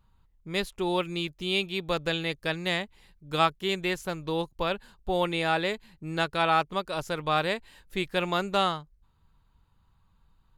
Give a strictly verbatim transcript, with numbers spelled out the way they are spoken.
में स्टोर नीतियें गी बदलने कन्नै गाह्कें दे संदोखै पर पौने आह्‌ले नकारात्मक असर बारै फिकरमंद आं।